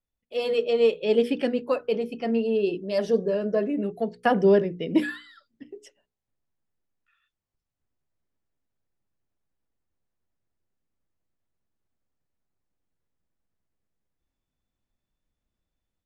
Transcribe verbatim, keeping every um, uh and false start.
Ele, ele, ele fica me, co- ele fica me, me ajudando ali no computador, entendeu?